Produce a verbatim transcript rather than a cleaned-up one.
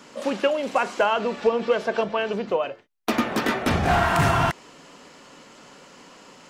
Fui tão impactado quanto essa campanha do Vitória.